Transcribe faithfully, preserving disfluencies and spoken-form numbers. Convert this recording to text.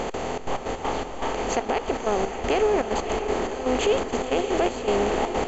собаки плавают в первый раз научить детей в бассейне